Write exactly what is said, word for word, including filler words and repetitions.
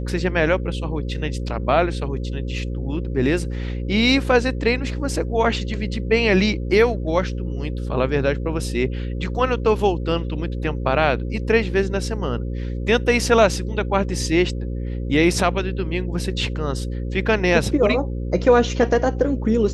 que seja melhor para sua rotina de trabalho, sua rotina de estudo, beleza? E fazer treinos que você gosta, dividir bem ali. Eu gosto muito, falar a verdade para você, de quando eu tô voltando, tô muito tempo parado, e três vezes na semana. Tenta ir, sei lá, segunda, quarta e sexta, e aí sábado e domingo você descansa. Fica nessa. O pior Por... é que eu acho que até tá tranquilo